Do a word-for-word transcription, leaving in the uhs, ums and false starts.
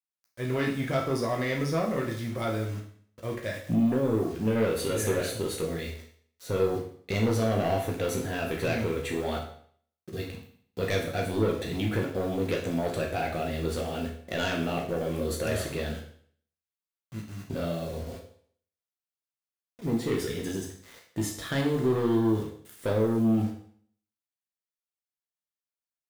And wait, you got those on Amazon, or did you buy them? Okay. No, no, no. So that's yeah. the rest of the story. So Amazon often doesn't have exactly what you want. Like, like I've I've looked, and you can only get the multi-pack on Amazon, and I am not rolling those dice again. Mm-hmm. No. I mean, seriously, it's this, this tiny little foam